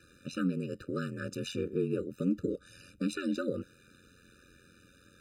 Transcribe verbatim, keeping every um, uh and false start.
上面那个图案呢就是日月五风图。那上一周我们